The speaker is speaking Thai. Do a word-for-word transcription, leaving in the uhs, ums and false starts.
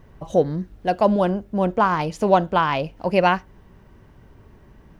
ผมแล้วก็ม้วนม้วนปลายสวอนปลายโอเคปะ